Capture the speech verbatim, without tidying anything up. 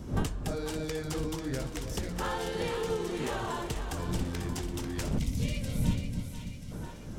Hallelujah. Sing hallelujah.